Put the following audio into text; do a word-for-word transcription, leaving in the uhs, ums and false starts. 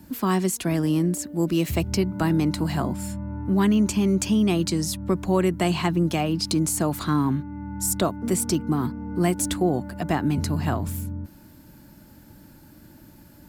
Five Australians will be affected by mental health. One in ten teenagers reported they have engaged in self-harm. Stop the stigma. Let's talk about mental health.